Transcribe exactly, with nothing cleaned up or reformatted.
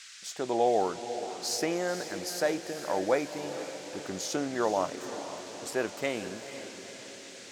to the Lord. Sin and Satan are waiting to consume your life. Instead of Cain,